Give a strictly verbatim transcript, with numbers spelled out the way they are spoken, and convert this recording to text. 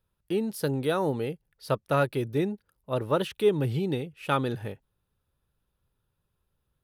इन संज्ञाओं में सप्ताह के दिन और वर्ष के महीने शामिल हैं।